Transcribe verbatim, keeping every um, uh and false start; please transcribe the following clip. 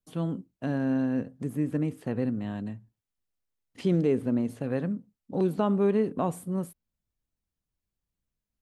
animasyon e, dizi izlemeyi severim yani. Film de izlemeyi severim. O yüzden böyle aslında